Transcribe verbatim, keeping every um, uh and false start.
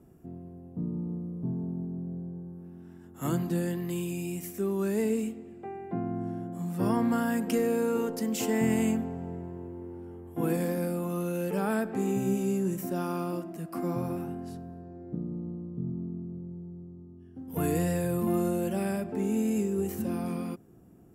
Underneath the weight of all my guilt and shame, where would I be without the cross? Where would I be without